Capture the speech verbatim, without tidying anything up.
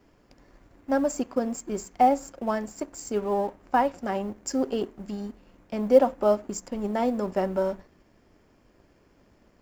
Number sequence is S one six zero five nine two eight V and date of birth is twenty nine November